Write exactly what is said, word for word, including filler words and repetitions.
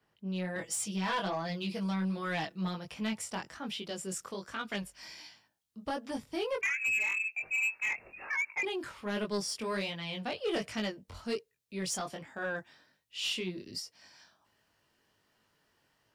near Seattle, and you can learn more at mama connects dot com. She does this cool conference. But the thing about an incredible story, and I invite you to kind of put yourself in her shoes.